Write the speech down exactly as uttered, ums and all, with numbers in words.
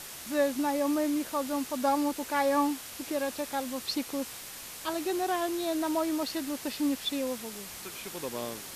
ze znajomymi chodzą po domu, pukają cukiereczek albo psikus, ale generalnie na moim osiedlu to się nie przyjęło w ogóle. Co Ci się podoba